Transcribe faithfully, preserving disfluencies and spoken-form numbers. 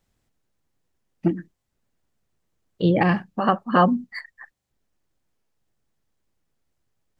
Iya, paham, paham.